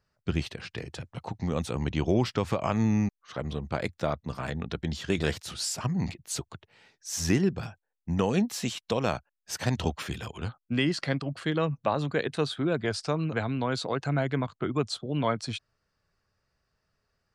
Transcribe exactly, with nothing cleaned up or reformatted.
Bericht erstellt habe. Da gucken wir uns irgendwie die Rohstoffe an, schreiben so ein paar Eckdaten rein und da bin ich regelrecht zusammengezuckt. Silber, neunzig Dollar. Ist kein Druckfehler, oder? Nee, ist kein Druckfehler. War sogar etwas höher gestern. Wir haben ein neues All-Time-High gemacht bei über zweiundneunzig